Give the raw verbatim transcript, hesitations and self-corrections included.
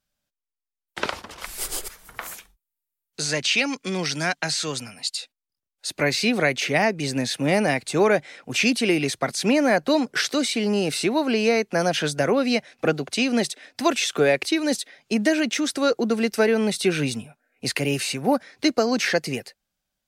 Зачем нужна осознанность? Спроси врача, бизнесмена, актера, учителя или спортсмена о том, что сильнее всего влияет на наше здоровье, продуктивность, творческую активность и даже чувство удовлетворенности жизнью. И, скорее всего, ты получишь ответ.